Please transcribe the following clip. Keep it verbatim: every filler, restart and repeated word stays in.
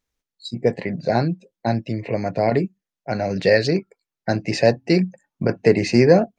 Cicatritzant, antiinflamatori, analgèsic, antisèptic, bactericida.